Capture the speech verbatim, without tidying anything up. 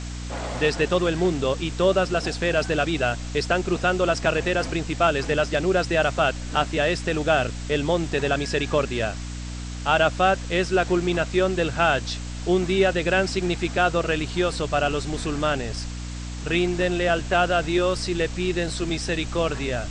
Desde todo el mundo y todas las esferas de la vida, están cruzando las carreteras principales de las llanuras de Arafat, hacia este lugar, el Monte de la Misericordia. Arafat es la culminación del Hajj, un día de gran significado religioso para los musulmanes. Rinden lealtad a Dios y le piden su misericordia.